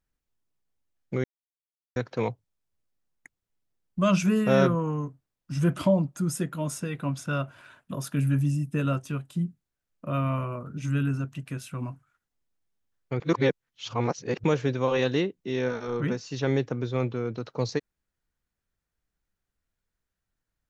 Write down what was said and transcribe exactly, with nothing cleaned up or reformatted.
Oui, exactement. Ben, je vais, Euh, euh, je vais prendre tous ces conseils comme ça lorsque je vais visiter la Turquie. Euh, je vais les appliquer sûrement. donc, ok, je ramasse. Et moi, je vais devoir y aller. Et euh, bah, Oui. si jamais tu as besoin de d'autres conseils,